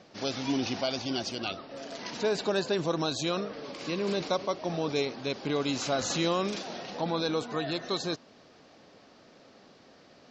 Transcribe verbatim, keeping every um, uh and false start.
Puestos municipales y nacional. Ustedes con esta información tienen una etapa como de, de priorización, como de los proyectos